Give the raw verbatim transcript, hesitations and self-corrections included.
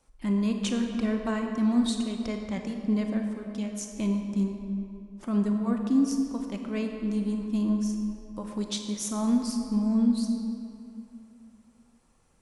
and nature thereby demonstrated that it never forgets anything, from the workings of the great living things of which the suns, moons,